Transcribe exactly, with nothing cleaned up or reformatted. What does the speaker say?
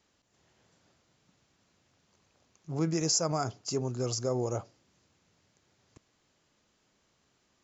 выбери сама тему для разговора